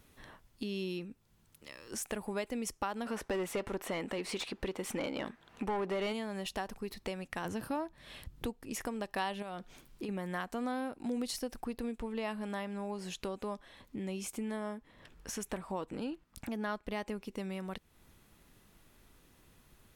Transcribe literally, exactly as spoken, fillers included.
и страховете ми спаднаха с петдесет процента и всички притеснения. Благодарение на нещата, които те ми казаха. Тук искам да кажа имената на момичетата, които ми повлияха най-много, защото наистина са страхотни. Една от приятелките ми е Мартина.